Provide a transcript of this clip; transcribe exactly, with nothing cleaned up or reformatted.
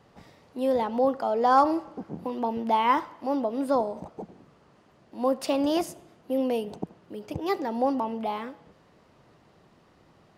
như là môn cầu lông, môn bóng đá, môn bóng rổ, môn tennis. Nhưng mình, mình thích nhất là môn bóng đá.